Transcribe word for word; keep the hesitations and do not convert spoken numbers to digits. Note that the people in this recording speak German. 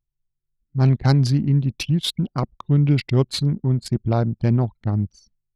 Man kann sie in die tiefsten Abgründe stürzen und sie bleiben dennoch ganz.